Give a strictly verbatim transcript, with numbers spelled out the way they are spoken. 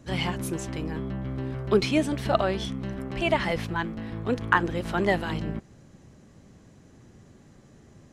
Herzensdinge. Und hier sind für euch Peter Halfmann und André von der Weiden.